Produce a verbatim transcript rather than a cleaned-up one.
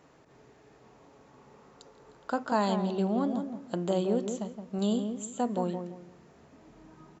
какая миллиона отдается ней с собой